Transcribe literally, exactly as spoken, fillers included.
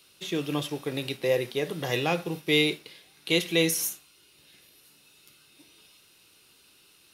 योजना शुरू करने की तैयारी किया है। तो ढाई लाख रुपए कैशलेस